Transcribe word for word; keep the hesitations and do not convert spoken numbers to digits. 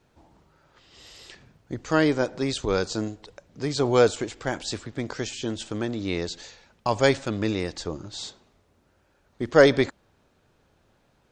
We pray that these words, and these are words which perhaps if we've been Christians for many years, are very familiar to us. We pray because